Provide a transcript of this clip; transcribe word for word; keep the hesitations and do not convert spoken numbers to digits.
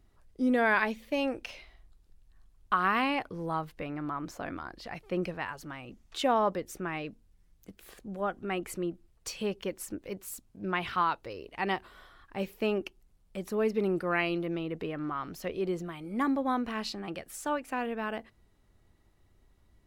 You know, I think I love being a mum so much. I think of it as my job. It's my, it's what makes me tick. It's it's my heartbeat. And it, I think it's always been ingrained in me to be a mum. So it is my number one passion. I get so excited about it.